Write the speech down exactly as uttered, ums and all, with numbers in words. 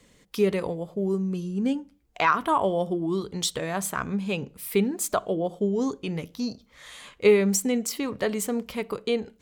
Giver det overhovedet mening? Er der overhovedet en større sammenhæng? Findes der overhovedet energi? Øhm, sådan en tvivl, der ligesom kan gå ind